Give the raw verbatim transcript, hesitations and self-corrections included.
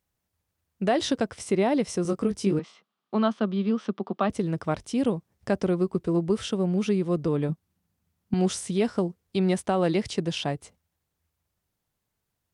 Дальше, как в сериале, все закрутилось. У нас объявился покупатель на квартиру, который выкупил у бывшего мужа его долю. Муж съехал, и мне стало легче дышать.